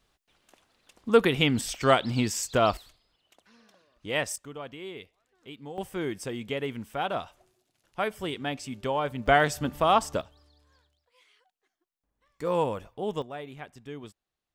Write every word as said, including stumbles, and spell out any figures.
Look at him strutting his stuff. Yes, good idea. Eat more food so you get even fatter. Hopefully it makes you die of embarrassment faster. God, all the lady had to do was